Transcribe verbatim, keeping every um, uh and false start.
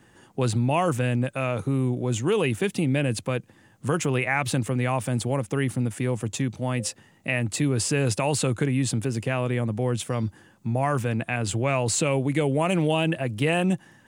was Marvin, uh, who was really fifteen minutes, but virtually absent from the offense, one of three from the field for two points and two assists. Also could have used some physicality on the boards from Marvin as well. So we go one and one again